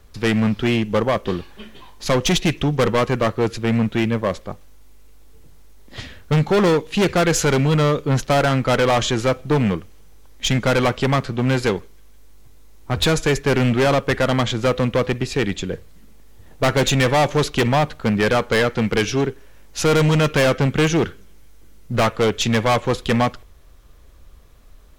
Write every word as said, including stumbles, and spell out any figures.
vei mântui bărbatul? Sau ce știi tu, bărbate, dacă îți vei mântui nevasta? Încolo, fiecare să rămână în starea în care l-a așezat Domnul și în care l-a chemat Dumnezeu. Aceasta este rânduiala pe care am așezat-o în toate bisericile. Dacă cineva a fost chemat când era tăiat împrejur, să rămână tăiat împrejur. Dacă cineva a fost chemat